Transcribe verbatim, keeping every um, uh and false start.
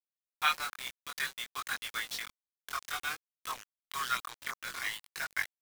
आगामी हटेलनि खथानि बायजोआव थाबथाना दं, दरजाखौ खेवनो हायैनि थाखाय।